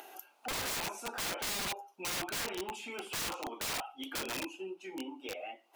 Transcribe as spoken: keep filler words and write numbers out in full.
我想思考出某个林区所属的一个农村居民点，